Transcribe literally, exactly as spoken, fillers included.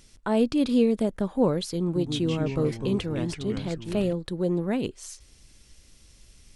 I did hear that the horse in which, which you are both interested, interested had failed to win the race.